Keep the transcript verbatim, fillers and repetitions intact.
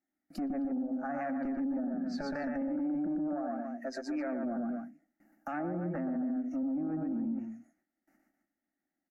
given me, I have given them, so that they may be one, as we are one. I in them, and you in me,